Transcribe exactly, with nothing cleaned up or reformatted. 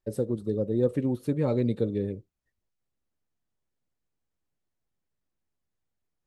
ऐसा कुछ देखा था, या फिर उससे भी आगे निकल गए हैं?